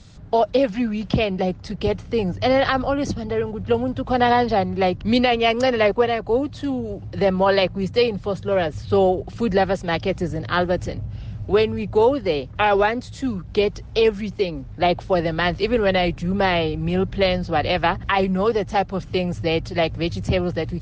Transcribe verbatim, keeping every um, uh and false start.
or every weekend, like to get things. And then I'm always wondering, like like when I go to the mall, like we stay in First Loras, so Food Lovers Market is in Alberton. When we go there, I want to get everything like for the month. Even when I do my meal plans, whatever, I know the type of things that like vegetables that we